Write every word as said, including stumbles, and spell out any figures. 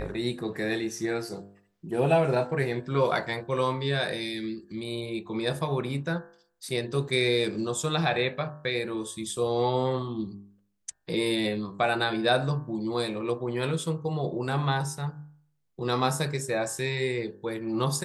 Qué rico, qué delicioso. Yo la verdad, por ejemplo, acá en Colombia, em, mi comida favorita, siento que no son las arepas, pero sí son em, para Navidad los buñuelos. Los buñuelos son como una masa, una masa que se hace, pues no sé.